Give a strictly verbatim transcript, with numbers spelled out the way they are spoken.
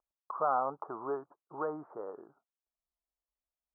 crown to root ratio.